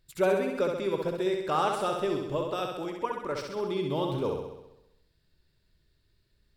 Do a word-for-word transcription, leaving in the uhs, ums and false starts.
Driving કરતી વખતે car સાથે ઉદ્ભવતા કોઈપણ પ્રશ્નોની નોંધ લો.